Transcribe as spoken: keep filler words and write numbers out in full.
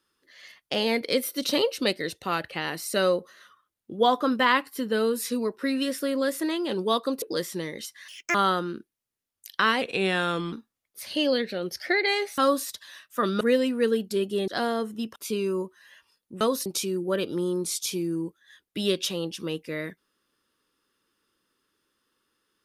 And it's the Changemakers podcast. So welcome back to those who were previously listening, and welcome to listeners. Um, I am Taylor Jones Curtis, host from really, really dig in of the to most into what it means to be a change maker.